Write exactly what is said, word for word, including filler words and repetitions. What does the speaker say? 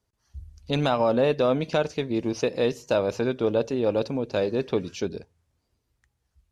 این مقاله ادعا میکرد که ویروس ایدز توسط دولت ایالات متحده تولید شده